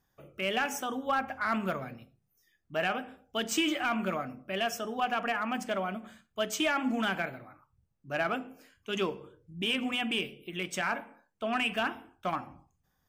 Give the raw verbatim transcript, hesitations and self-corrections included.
પહેલા શરૂઆત આમ કરવાની, બરાબર, પછી જ આમ કરવાનું. પહેલા શરૂઆત આપણે આમ જ કરવાનું, પછી આમ ગુણાકાર કરવાનો, બરાબર. તો જો બે ગુણ્યા બે એટલે ચાર, ત્રણ એકા ત્રણ,